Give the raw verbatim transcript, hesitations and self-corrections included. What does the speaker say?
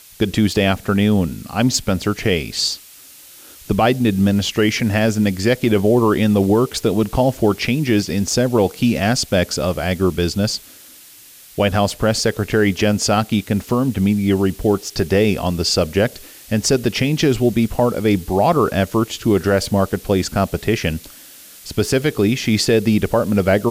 Good Tuesday afternoon. I'm Spencer Chase. The Biden administration has an executive order in the works that would call for changes in several key aspects of agribusiness. White House Press Secretary Jen Psaki confirmed media reports today on the subject and said the changes will be part of a broader effort to address marketplace competition. Specifically, she said the Department of Agriculture